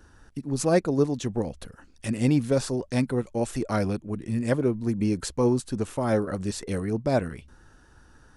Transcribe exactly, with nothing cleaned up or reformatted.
It was like a little Gibraltar, and any vessel anchored off the islet would inevitably be exposed to the fire of this aerial battery.